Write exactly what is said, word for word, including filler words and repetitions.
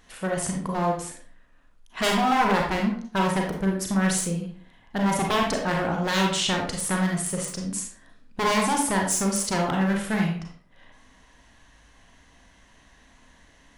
fluorescent gloves. Having my weapon, I was at the brute's mercy, and was about to utter a loud shout to summon assistance, but as I sat so still, I refrained.